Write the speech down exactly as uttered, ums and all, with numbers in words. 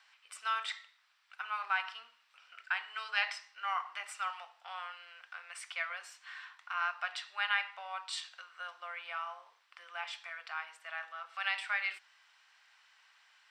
It's not, I'm not liking. I know that nor, that's normal on uh, mascaras, uh, but when I bought the L'Oreal, the Lash Paradise that I love, when I tried it,